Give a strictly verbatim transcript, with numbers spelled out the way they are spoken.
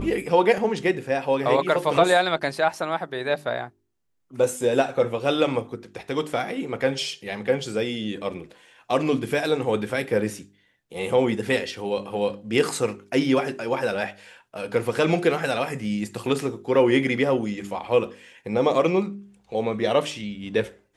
هو جاي، هو مش جاي دفاع، هو هو هيجي خط كارفاخال يعني نص. ما كانش احسن واحد بيدافع يعني. بس لا، كارفاخال لما كنت بتحتاجه دفاعي ما كانش يعني ما كانش زي ارنولد. ارنولد فعلا هو دفاعي كارثي، يعني هو ما بيدافعش، هو هو بيخسر اي واحد، اي واحد على واحد. آه، كارفاخال ممكن واحد على واحد يستخلص لك الكرة ويجري بيها ويرفعها لك، انما ارنولد هو ما بيعرفش يدافع.